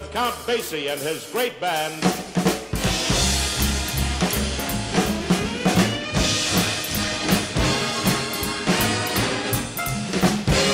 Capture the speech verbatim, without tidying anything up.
Count Basie and his great band.